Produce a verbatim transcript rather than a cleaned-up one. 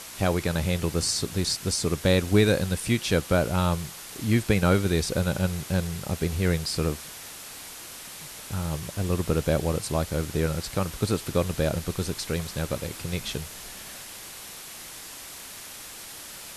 how we're going to handle this this this sort of bad weather in the future. But um, you've been over this, and and and I've been hearing sort of um, a little bit about what it's like over there, and it's kind of because it's forgotten about, and because Extreme's now got that connection.